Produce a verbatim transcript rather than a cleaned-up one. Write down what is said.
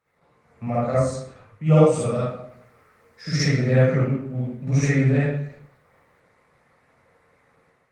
makas yoksa da şu şekilde yapıyorduk. Bu, bu şekilde